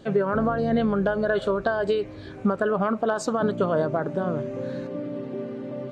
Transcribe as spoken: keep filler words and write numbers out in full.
ਵਿਆਹਣ ਵਾਲਿਆਂ ਨੇ ਮੁੰਡਾ ਮੇਰਾ ਛੋਟਾ ਅਜੇ ਮਤਲਬ ਹੁਣ ਪਲੱਸ वन च होया पढ़दा वा।